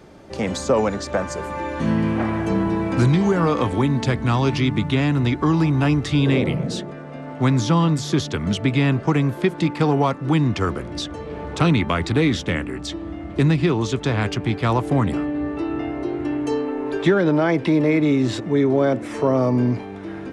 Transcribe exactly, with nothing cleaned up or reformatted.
became so inexpensive. The new era of wind technology began in the early nineteen eighties, when Zond Systems began putting fifty kilowatt wind turbines, tiny by today's standards, in the hills of Tehachapi, California. During the nineteen eighties, we went from